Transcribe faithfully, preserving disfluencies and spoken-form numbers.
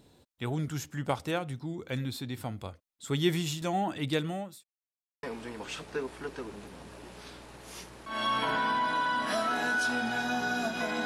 Les roues ne touchent plus par terre, du coup, elles ne se déforment pas. Soyez vigilants également.